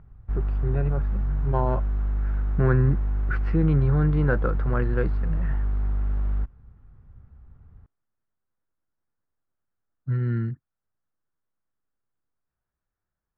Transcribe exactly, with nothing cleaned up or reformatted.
気になりますね。まあもう普通に日本人だと泊まりづらいですよね。うん。